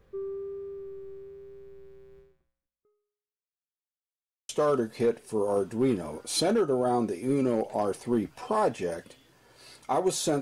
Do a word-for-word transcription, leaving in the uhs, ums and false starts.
Starter kit for Arduino, centered around the Uno R three project. I was sent